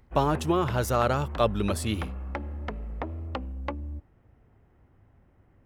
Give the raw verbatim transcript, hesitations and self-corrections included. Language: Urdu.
پانچواں ہزارہ قبل مسیح